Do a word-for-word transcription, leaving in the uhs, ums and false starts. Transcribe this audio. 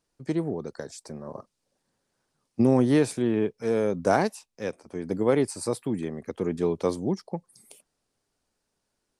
перевода качественного. Но если э, дать это, то есть договориться со студиями, которые делают озвучку,